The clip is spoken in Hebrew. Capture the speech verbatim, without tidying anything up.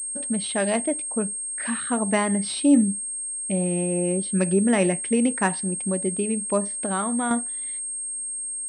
משרתת כל כך הרבה אנשים אה, שמגיעים אליי לקליניקה, שמתמודדים עם פוסט טראומה.